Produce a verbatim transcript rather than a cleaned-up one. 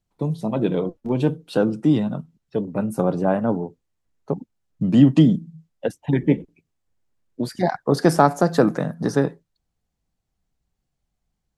तुम समझ रहे हो, वो जब चलती है ना, जब बन सवर जाए ना वो, तो ब्यूटी, एस्थेटिक उसके उसके साथ साथ चलते हैं। जैसे